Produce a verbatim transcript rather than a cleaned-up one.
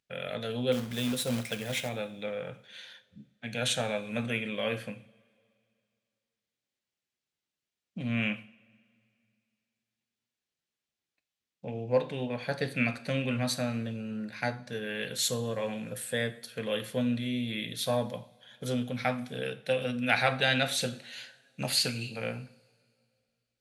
على جوجل بلاي مثلا ما تلاقيهاش على ال ما تلاقيهاش على المدرج الايفون. امم وبرضه حتة إنك تنقل مثلا من حد صور أو ملفات في الأيفون دي صعبة. لازم يكون حد حد يعني نفس ال... نفس ال...